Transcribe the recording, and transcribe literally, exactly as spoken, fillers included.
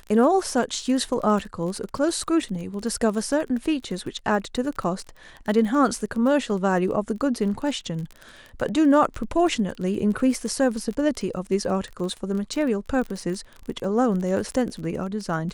In all such useful articles, a close scrutiny will discover certain features which add to the cost and enhance the commercial value of the goods in question, but do not proportionately increase the serviceability of these articles for the material purposes which alone they ostensibly are designed